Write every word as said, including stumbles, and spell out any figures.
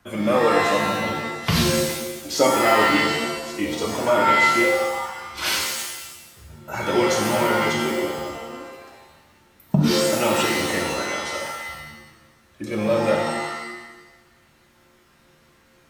Vanilla or something. Something I would eat. Excuse something come out of that shit. I had to order some more and which I know I'm shaking the camera right now, so he's gonna love that.